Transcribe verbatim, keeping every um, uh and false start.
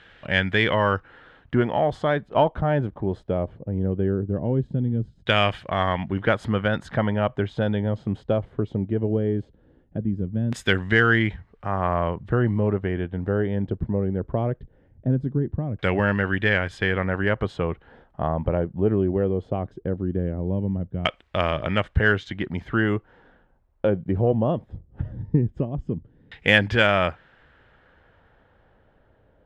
and they are doing all sides, all kinds of cool stuff. Uh, you know, they're they're always sending us stuff. Um, we've got some events coming up. They're sending us some stuff for some giveaways at these events. They're very uh, very motivated and very into promoting their product, and it's a great product. I wear them every day. I say it on every episode, um, but I literally wear those socks every day. I love them. I've got uh, enough pairs to get me through uh, the whole month. It's awesome. And uh,